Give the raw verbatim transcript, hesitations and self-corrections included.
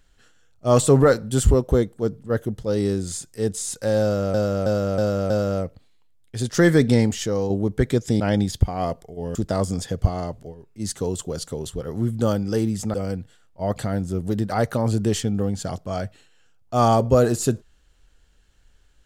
Uh, so re- just real quick, what Record Play is, it's uh, uh, it's a trivia game show. We pick a theme, nineties pop or two thousands hip hop or East Coast, West Coast, whatever. We've done ladies, done all kinds of. We did Icons Edition during South by, uh, but it's a